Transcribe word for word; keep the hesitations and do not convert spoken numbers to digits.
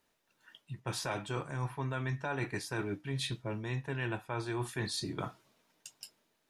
Il passaggio è un fondamentale che serve principalmente nella fase offensiva.